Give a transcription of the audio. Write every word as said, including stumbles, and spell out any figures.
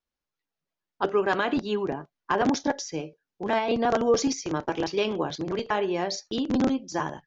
El programari lliure ha demostrat ser una eina valuosíssima per les llengües minoritàries i minoritzades.